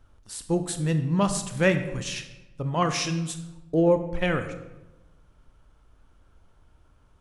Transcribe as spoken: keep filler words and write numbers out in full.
The spokesmen must vanquish the Martians or perish.